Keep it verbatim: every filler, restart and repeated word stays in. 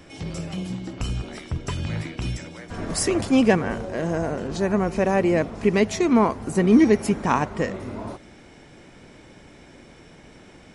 U svim knjigama uh, Jeroma Ferrarija primećujemo zanimljive citate.